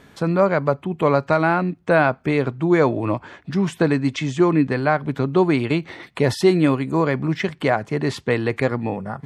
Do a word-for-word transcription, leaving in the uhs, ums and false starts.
Sampdoria ha battuto l'Atalanta per due a uno, giuste le decisioni dell'arbitro Doveri che assegna un rigore ai blucerchiati ed espelle Carmona.